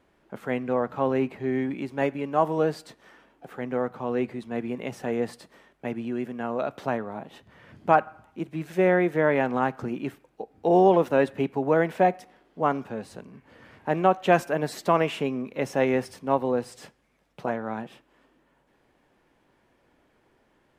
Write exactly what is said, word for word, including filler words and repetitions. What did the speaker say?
a friend or a colleague who is maybe a novelist, a friend or a colleague who's maybe an essayist, maybe you even know a playwright. But it'd be very, very unlikely if all of those people were in fact one person, and not just an astonishing essayist, novelist, playwright.